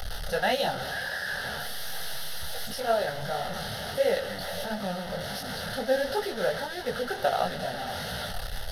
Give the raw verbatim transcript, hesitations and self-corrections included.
じゃないやん。違うやんか。で、なんか食べる時ぐらい髪の毛くくったらみたいな。